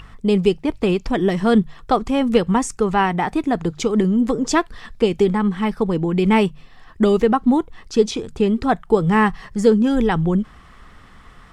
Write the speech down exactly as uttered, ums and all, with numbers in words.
Nên việc tiếp tế thuận lợi hơn, cộng thêm việc Moscow đã thiết lập được chỗ đứng vững chắc kể từ năm hai không một bốn đến nay. Đối với Bakhmut, chiến chiến thuật của Nga dường như là muốn